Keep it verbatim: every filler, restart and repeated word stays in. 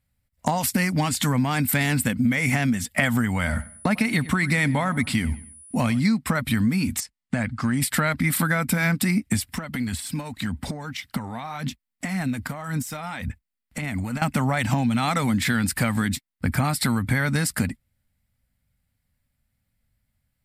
Allstate wants to remind fans that mayhem is everywhere, like at your pregame barbecue. While you prep your meats, that grease trap you forgot to empty is prepping to smoke your porch, garage, and the car inside. And without the right home and auto insurance coverage, the cost to repair this could